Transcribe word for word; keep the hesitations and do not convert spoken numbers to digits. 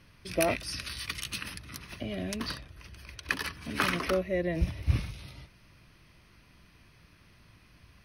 box, and I'm going to go ahead and